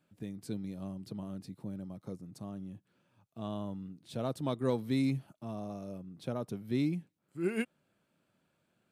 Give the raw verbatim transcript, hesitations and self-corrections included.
thing to me, um, to my auntie Quinn and my cousin Tanya. Um, shout out to my girl V. Um, shout out to V. V.